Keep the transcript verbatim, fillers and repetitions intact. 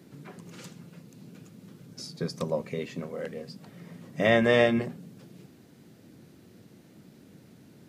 It's just the location of where it is. And then